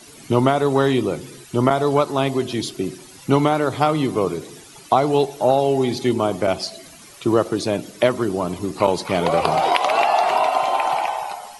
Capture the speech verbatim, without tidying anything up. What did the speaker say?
No matter where you live, no matter what language you speak, no matter how you voted, I will always do my best to represent everyone who calls Canada home.